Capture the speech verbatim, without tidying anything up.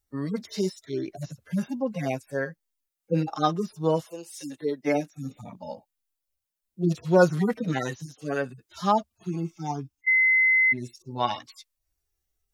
rich history as a principal dancer in the August Wilson Center Dance Ensemble, which was recognized as one of the top twenty-five movies to watch.